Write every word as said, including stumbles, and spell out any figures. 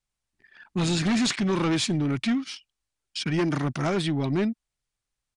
Les esglésies que no rebessin donatius serien reparades igualment.